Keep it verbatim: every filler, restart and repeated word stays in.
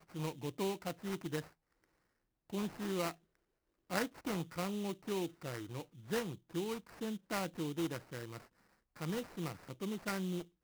の後藤克之です。今週は愛知県看護協会の前教育センター長でいらっしゃいます亀島さとみさんに